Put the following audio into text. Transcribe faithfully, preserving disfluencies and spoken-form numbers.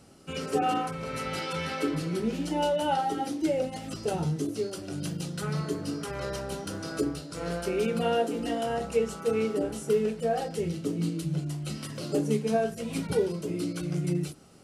Ilumina la tentación. Te imaginas que estoy tan cerca de ti, vas a llegar sin poder.